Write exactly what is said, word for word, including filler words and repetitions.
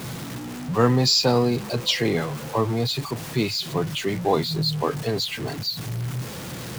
Vermicelli a trio or musical piece for three voices or instruments.